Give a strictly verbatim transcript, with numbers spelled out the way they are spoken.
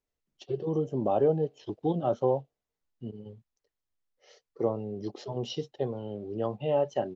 제도를 좀 마련해 주고 나서 음 그런 육성 시스템을 운영해야 하지 않나